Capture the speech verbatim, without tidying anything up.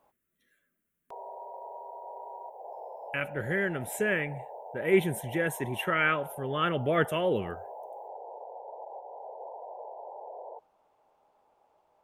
After hearing him sing, the agent suggested he try out for Lionel Bart's Oliver.